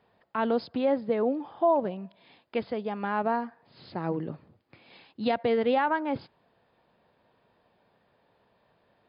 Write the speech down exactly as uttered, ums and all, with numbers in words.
a los pies de un joven que se llamaba Saulo, y apedreaban a